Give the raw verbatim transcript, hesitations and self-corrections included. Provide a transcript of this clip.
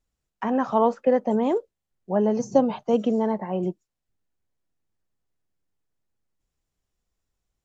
انا خلاص كده تمام، ولا لسه محتاج ان انا اتعالج؟